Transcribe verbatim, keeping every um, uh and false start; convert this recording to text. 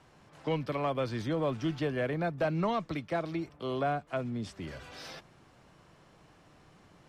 contra la decisió del jutge Llarena de no aplicar-li l'amnistia.